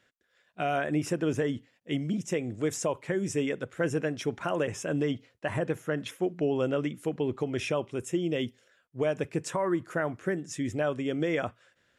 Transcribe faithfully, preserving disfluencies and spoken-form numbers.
Uh, and he said there was a, a meeting with Sarkozy at the presidential palace and the, the head of French football, an elite footballer called Michel Platini, where the Qatari crown prince, who's now the emir,